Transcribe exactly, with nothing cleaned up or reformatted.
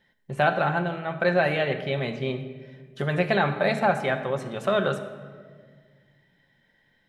Estaba trabajando en una empresa de I A de aquí de Medellín. Yo pensé que la empresa hacía todos ellos solos.